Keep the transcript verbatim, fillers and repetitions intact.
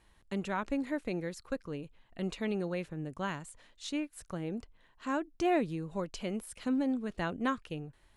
And dropping her fingers quickly and turning away from the glass, she exclaimed, "How dare you, Hortense, come in without knocking?"